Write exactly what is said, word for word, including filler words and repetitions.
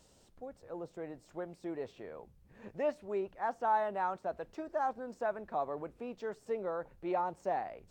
Sports Illustrated swimsuit issue. This week, S I announced that the two thousand seven cover would feature singer Beyonce.